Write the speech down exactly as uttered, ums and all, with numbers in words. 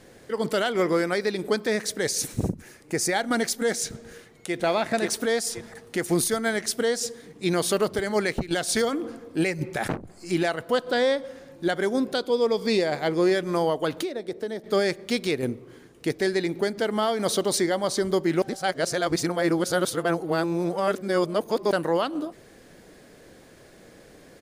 Quiero contar algo al gobierno. Hay delincuentes express, que se arman express, que trabajan express, que funcionan express, y nosotros tenemos legislación lenta. Y la respuesta es, la pregunta todos los días al gobierno o a cualquiera que esté en esto es, ¿qué quieren? Que esté el delincuente armado y nosotros sigamos haciendo pilotos. ¿Sácase la oficina están robando?